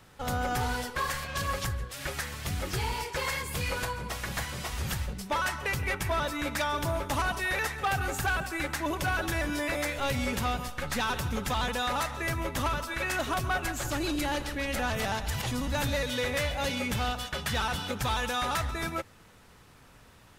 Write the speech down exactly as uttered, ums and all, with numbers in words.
बाट के परी गाँव भरे बरसाती पूरा ले ले अइहा जात बाड़ा देव घर हमर सैया पेड़ाया चूरा ले ले अइहा जात बाड़ा देव